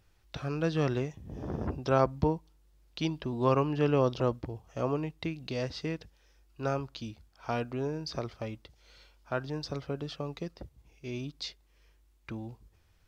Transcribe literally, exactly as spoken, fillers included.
ঠান্ডা জলে দ্রাব্য কিন্তু গরম জলে অদ্রাব্য এমন একটি গ্যাসের নাম কি? Hydrogen sulphide. হাইড্রোজেন সালফাইডের সংকেত এইচ টু।